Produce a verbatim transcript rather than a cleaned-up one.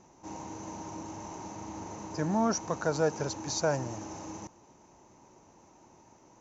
ты можешь показать расписание